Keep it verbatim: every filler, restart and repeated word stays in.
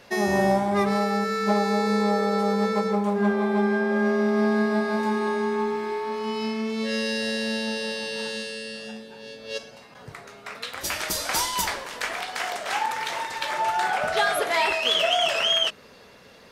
John Sebastian.